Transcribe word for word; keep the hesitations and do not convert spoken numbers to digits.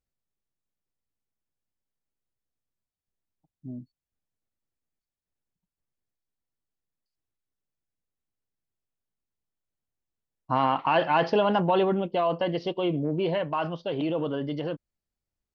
हम्म। हाँ, आज आजकल वरना बॉलीवुड में क्या होता है, जैसे कोई मूवी है बाद में उसका हीरो बदल दिया, जैसे